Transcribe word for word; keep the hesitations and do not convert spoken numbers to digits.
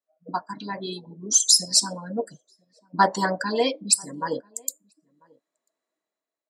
bakarlariei buruz zer esango genuke? Batean kale, bestean bale.